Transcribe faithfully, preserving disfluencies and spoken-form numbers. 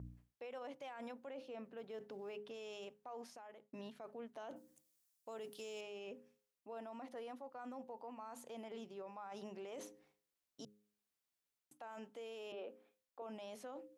Pero este año, por ejemplo, yo tuve que pausar mi facultad porque, bueno, me estoy enfocando un poco más en el idioma inglés y bastante con eso.